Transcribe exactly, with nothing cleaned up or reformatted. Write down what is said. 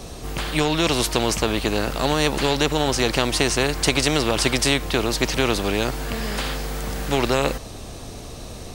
Yolluyoruz ustamızı tabii ki de. Ama yolda yapılmaması gereken bir şeyse çekicimiz var. Çekici yüklüyoruz, getiriyoruz buraya. Hı hı. Burada